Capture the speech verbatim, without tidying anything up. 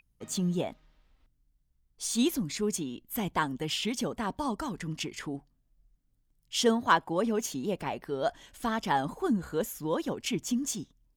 经验。习总书记在党的十九大报告中指出，深化国有企业改革，发展混合所有制经济，